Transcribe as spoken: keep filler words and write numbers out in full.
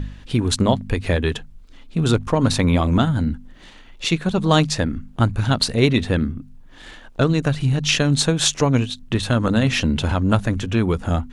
He was not pig-headed. He was a promising young man. She could have liked him, and perhaps aided him, only that he had shown so strong a determination to have nothing to do with her,